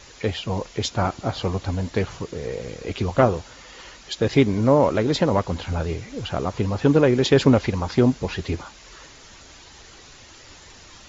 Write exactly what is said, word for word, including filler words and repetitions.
Eso está absolutamente eh, equivocado. Es decir, no, la Iglesia no va contra nadie. O sea, la afirmación de la Iglesia es una afirmación positiva.